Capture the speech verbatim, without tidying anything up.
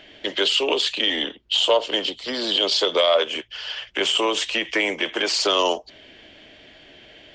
em pessoas que sofrem de crise de ansiedade, pessoas que têm depressão,